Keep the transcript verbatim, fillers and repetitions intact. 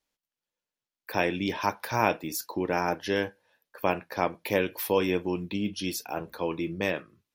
Kaj li hakadis kuraĝe, kvankam kelkfoje vundiĝis ankaŭ li mem.